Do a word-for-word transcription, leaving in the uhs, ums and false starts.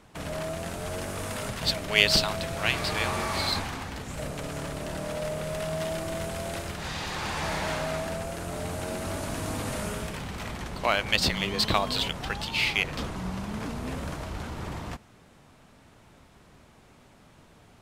Some weird sounding rain, to be honest. Quite admittingly, this car does look pretty shit.